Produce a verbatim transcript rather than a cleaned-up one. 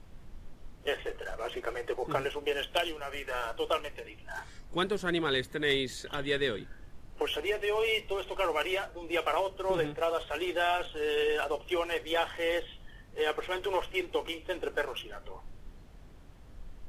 etcétera. Básicamente buscarles un bienestar y una vida totalmente digna. ¿Cuántos animales tenéis a día de hoy? Pues a día de hoy todo esto, claro, varía de un día para otro, uh-huh. de entradas, salidas, eh, adopciones, viajes, eh, aproximadamente unos ciento quince entre perros y gatos.